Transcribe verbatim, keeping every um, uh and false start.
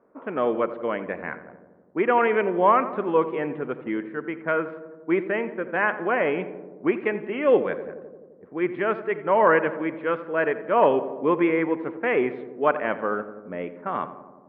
to know what's going to happen. We don't even want to look into the future because we think that that way we can deal with it. If we just ignore it, if we just let it go, we'll be able to face whatever may come.